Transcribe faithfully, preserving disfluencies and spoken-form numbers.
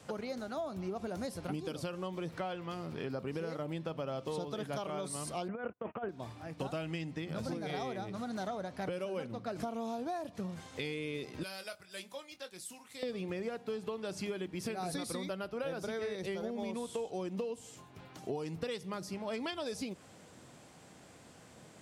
corriendo, ¿no? Ni bajo la mesa, tranquilo. Mi tercer nombre es Calma, eh, la primera ¿Sí? herramienta para todos Nosotros es la Carlos calma. Alberto Calma. Ahí está. Totalmente. No me narra ahora, no me narra ahora. Carlos Pero Alberto bueno. Calma. Carlos Alberto. Eh, la, la, la incógnita que surge de inmediato es dónde ha sido el epicentro. Es sí, una pregunta sí. natural, en así que estaremos... en un minuto o en dos, o en tres máximo, en menos de cinco.